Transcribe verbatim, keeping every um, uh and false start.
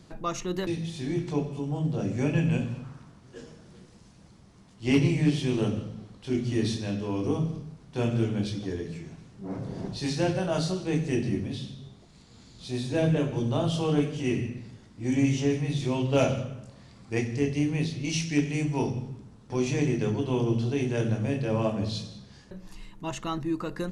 başladı. Sivil toplumun da yönünü yeni yüzyılın Türkiye'sine doğru döndürmesi gerekiyor. Sizlerden asıl beklediğimiz, sizlerle bundan sonraki yürüyeceğimiz yolda beklediğimiz işbirliği bu. Kocaeli de bu doğrultuda ilerlemeye devam etsin. Başkan Büyükakın